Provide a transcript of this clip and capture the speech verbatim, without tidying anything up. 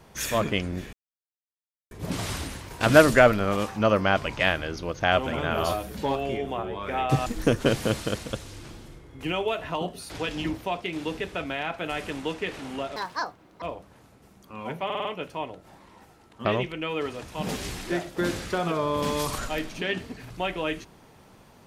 fucking... I'm never grabbing another map again, is what's happening oh now. Oh my god. You know what helps when you fucking look at the map and I can look at left. Uh, oh. oh. Oh. I found a tunnel. I didn't even know there was a tunnel. Big tunnel. I gen Michael, I